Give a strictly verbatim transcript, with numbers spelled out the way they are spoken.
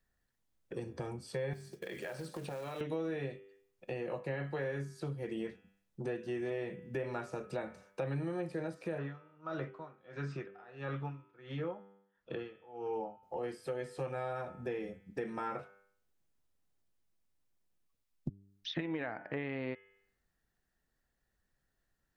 Entonces, eh, ¿has escuchado algo de, eh, o qué me puedes sugerir de allí de, de Mazatlán? También me mencionas que hay un malecón, es decir, ¿hay algún río eh, o, o esto es zona de, de mar? Sí, mira, eh,